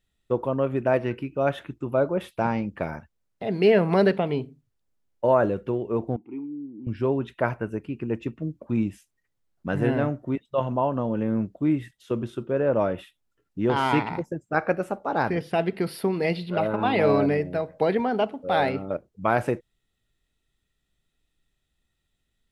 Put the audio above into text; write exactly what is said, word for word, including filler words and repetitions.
Tô com a novidade aqui que eu acho que tu vai gostar, hein, cara. É mesmo? Manda aí pra mim. Olha, eu tô, eu comprei um, um jogo de cartas aqui que ele é tipo um quiz. Mas ele não é Ah, um quiz normal, não. Ele é um quiz sobre super-heróis. E eu sei que ah, você saca dessa você parada. sabe que eu sou um nerd de marca maior, né? Então pode mandar pro pai. Ah, vai aceitar.